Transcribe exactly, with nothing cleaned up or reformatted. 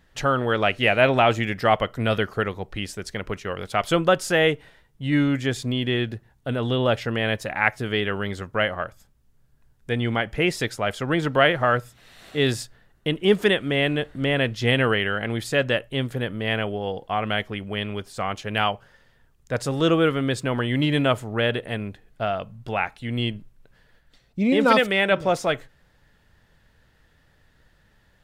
turn where, like, yeah, that allows you to drop another critical piece that's going to put you over the top. So let's say you just needed an, a little extra mana to activate a Rings of Brighthearth. Then you might pay six life. So Rings of Brighthearth is an infinite man, mana generator, and we've said that infinite mana will automatically win with Sancha. Now, that's a little bit of a misnomer. You need enough red and uh, black. You need, you need infinite enough- mana plus, like...